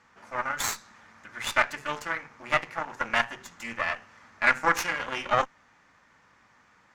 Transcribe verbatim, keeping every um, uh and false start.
corners, the perspective filtering, we had to come up with a method to do that. And unfortunately, all